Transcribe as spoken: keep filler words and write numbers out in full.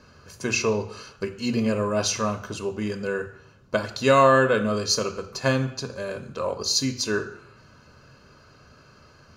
official, like eating at a restaurant, because we'll be in their backyard. I know they set up a tent and all the seats are